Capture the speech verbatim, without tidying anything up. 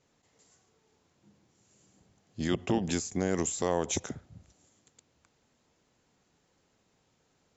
ютуб дисней русалочка